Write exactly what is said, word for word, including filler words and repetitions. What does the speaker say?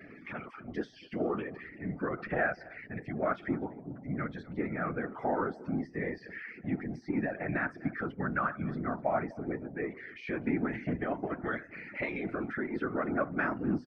kind of distorted and grotesque. And if you watch people, you know, just getting out of their cars these days, you can see that. And that's because we're not using our bodies the way that they should be when, you know, when we're hanging from trees or running up mountains.